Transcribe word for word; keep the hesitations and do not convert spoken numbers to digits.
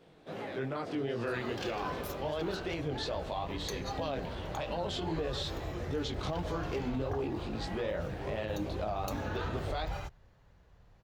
They're not doing a very good job. Well, I miss Dave himself, obviously, but I also miss there's a comfort in knowing he's there. And um, the, the fact